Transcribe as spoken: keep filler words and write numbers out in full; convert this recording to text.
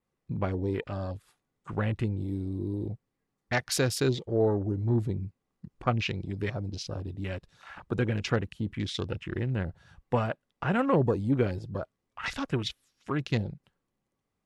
by way of granting you accesses or removing, punishing you. They haven't decided yet, but they're going to try to keep you so that you're in there. But I don't know about you guys, but I thought there was freaking